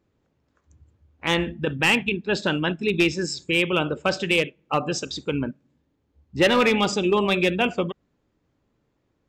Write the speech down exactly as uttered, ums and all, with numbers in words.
and the bank interest on monthly basis is payable on the first day of the subsequent month. January மாசம் loan வாங்கி இருந்தால் February